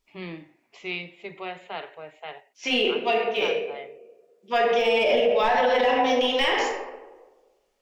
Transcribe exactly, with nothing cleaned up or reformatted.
Hmm, sí, sí, puede ser, puede ser. A Sí, mí me encanta él. porque, porque el cuadro de las meninas